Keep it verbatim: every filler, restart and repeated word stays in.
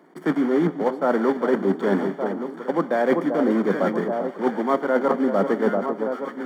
सदी में ही बहुत सारे लोग बड़े बेचैन हैं, और वो डायरेक्टली तो नहीं कह पाते, वो घुमा फिरा कर अपनी बातें कहते हैं।